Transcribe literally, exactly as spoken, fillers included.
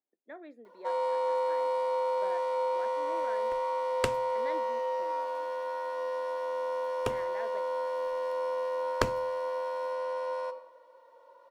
no reason to be up at that time. But watching him run, and then Boots came along, and I was like,